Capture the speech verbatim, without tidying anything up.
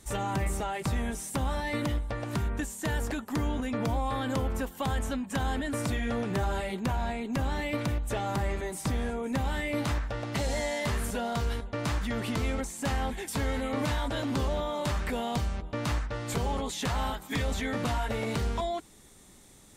Side, side to side, this task a grueling one. Hope to find some diamonds tonight. Night, night, diamonds tonight. Heads up, you hear a sound, turn around and look up. Total shock fills your body. Oh,